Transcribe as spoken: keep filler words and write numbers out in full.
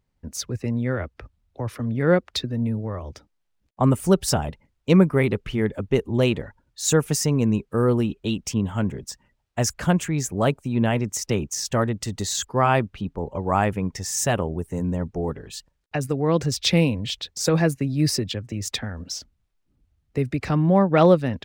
within Europe, or from Europe to the New World. On the flip side, Immigrate appeared a bit later, surfacing in the early eighteen hundreds, as countries like the United States started to describe people arriving to settle within their borders. As the world has changed, so has the usage of these terms. They've become more relevant